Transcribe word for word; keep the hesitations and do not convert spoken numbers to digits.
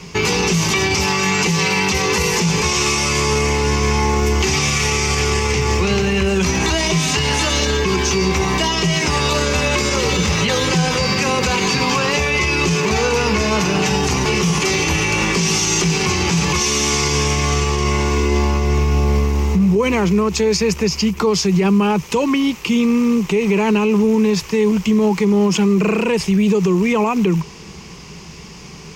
Buenas noches, este chico se llama Tommy King. Qué gran álbum este último que hemos recibido, The Real Underground.